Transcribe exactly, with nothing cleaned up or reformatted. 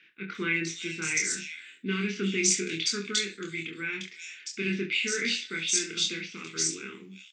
a client's desire, not as something to interpret or redirect, but as a pure expression of their sovereign will.